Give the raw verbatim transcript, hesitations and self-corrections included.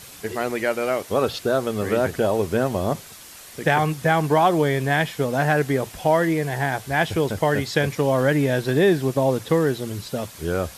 They finally got it out. What a stab in the Crazy. back to Alabama, huh? Down down Broadway in Nashville. That had to be a party and a half. Nashville's party central already as it is with all the tourism and stuff. Yeah.